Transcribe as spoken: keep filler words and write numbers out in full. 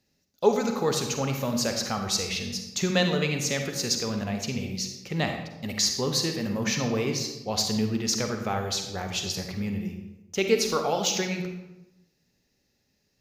Over the course of twenty phone sex conversations, two men living in San Francisco in the nineteen eighties connect in explosive and emotional ways whilst a newly discovered virus ravishes their community. Tickets for all streaming